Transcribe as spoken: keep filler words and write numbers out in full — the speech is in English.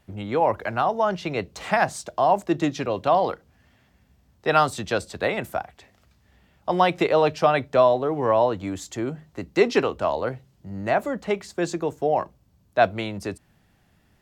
New York are now launching a test of the digital dollar. They announced it just today, in fact. Unlike the electronic dollar we're all used to, the digital dollar never takes physical form. That means it's